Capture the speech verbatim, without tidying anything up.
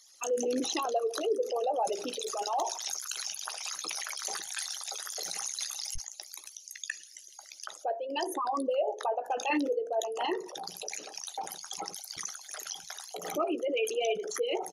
நாலு நிமிஷம் அளவுக்கு இது போல வதக்கிட்டு இருக்கணும். பாத்தீங்கன்னா சவுண்டு படப்பட்டாங்குது பாருங்க. இப்போ இது ரெடி ஆயிடுச்சு.